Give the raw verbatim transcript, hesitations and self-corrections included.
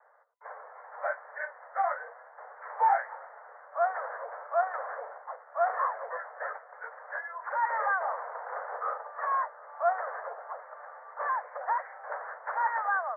Let's get started. Fight!